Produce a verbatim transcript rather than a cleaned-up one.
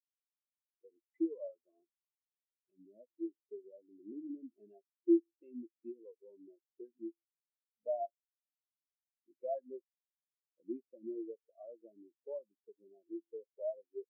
that is pure argon, and that is for writing aluminum, and I think stainless steel, although I'm not certain. But regardless, at least I know what the argon is for, because when I read both bottles with